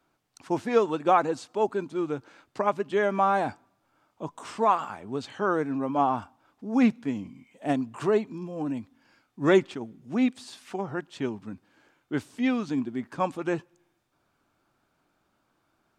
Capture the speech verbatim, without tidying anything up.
fulfilled what God had spoken through the prophet Jeremiah. A cry was heard in Ramah, weeping and great mourning. Rachel weeps for her children, refusing to be comforted.